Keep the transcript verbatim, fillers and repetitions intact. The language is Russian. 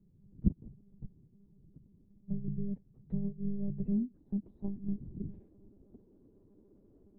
сбер кто изобрел сапсаны